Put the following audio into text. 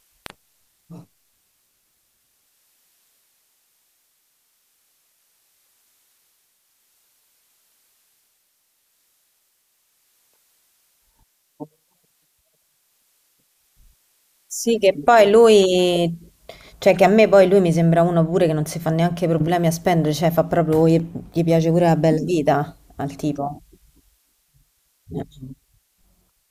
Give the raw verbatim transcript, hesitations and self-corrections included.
Sì, che poi lui, cioè che a me poi lui mi sembra uno pure che non si fa neanche problemi a spendere, cioè fa proprio, gli, gli piace pure la bella vita al tipo. Eh.